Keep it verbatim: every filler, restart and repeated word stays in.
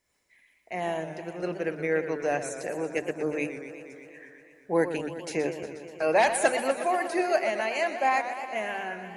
And with a little bit of miracle dust, we'll get the buoy working too. So that's something to look forward to, and I am back, and